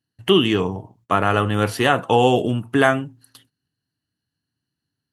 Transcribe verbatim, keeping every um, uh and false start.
estudio para la universidad o un plan